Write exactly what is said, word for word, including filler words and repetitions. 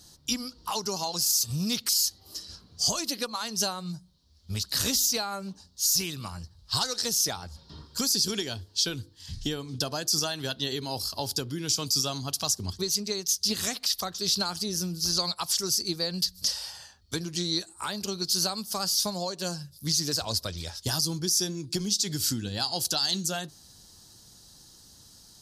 im Autohaus Nix. Heute gemeinsam mit Christian Seelmann. Hallo Christian. Grüß dich Rüdiger, schön hier dabei zu sein. Wir hatten ja eben auch auf der Bühne schon zusammen, hat Spaß gemacht. Wir sind ja jetzt direkt praktisch nach diesem Saisonabschluss-Event. Wenn du die Eindrücke zusammenfasst von heute, wie sieht das aus bei dir? Ja, so ein bisschen gemischte Gefühle. Ja, auf der einen Seite